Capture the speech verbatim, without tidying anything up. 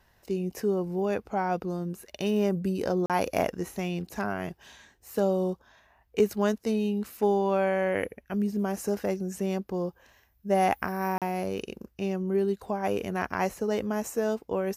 to avoid problems and be a light at the same time. So it's one thing for, I'm using myself as an example, that I am really quiet and I isolate myself, or